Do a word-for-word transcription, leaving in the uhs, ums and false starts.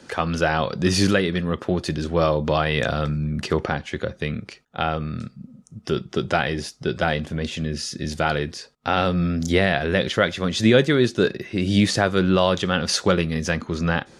comes out. This has later been reported as well by um, Kilpatrick, I think. Um, that that that is that that information is is valid. Um, yeah, electroacupuncture. The idea is that he used to have a large amount of swelling in his ankles, and that